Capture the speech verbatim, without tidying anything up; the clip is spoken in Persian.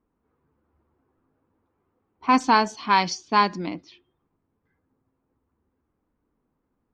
پس از هشتصد متر